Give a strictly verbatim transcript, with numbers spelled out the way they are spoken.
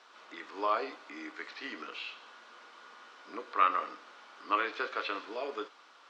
i vllai i viktimës nuk pranon. Në realitet ka qenë vllau dhe